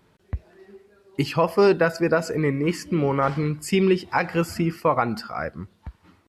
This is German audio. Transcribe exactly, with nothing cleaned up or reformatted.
Ich hoffe, dass wir das in den nächsten Monaten ziemlich aggressiv vorantreiben.